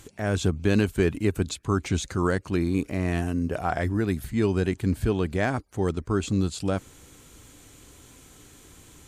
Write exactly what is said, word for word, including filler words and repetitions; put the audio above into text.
as a benefit if it's purchased correctly, and I really feel that it can fill a gap for the person that's left